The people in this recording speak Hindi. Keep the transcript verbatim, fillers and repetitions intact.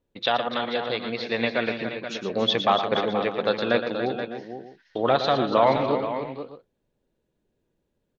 विचार बना लिया था इंग्लिश लेने का, लेकिन कुछ लोगों से बात करके मुझे पता चला कि वो थोड़ा सा लॉन्ग